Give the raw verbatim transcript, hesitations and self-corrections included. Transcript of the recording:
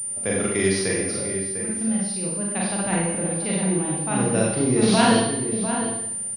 Pentru că ești aici. Mulțumesc și eu. Văd că așa tare strălucești, nu mai fac. Nu, dar tu ești. Te văd, te văd.